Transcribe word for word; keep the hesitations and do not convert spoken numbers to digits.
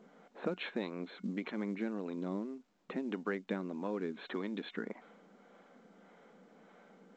Such things, becoming generally known, tend to break down the motives to industry.